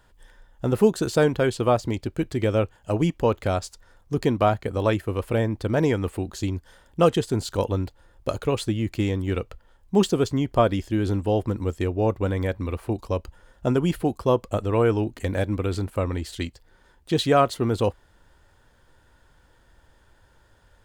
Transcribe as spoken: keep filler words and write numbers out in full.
And the folks at Soundhouse have asked me to put together a wee podcast looking back at the life of a friend to many on the folk scene, not just in Scotland, but across the U K and Europe. Most of us knew Paddy through his involvement with the award-winning Edinburgh Folk Club and the Wee Folk Club at the Royal Oak in Edinburgh's Infirmary Street, just yards from his office.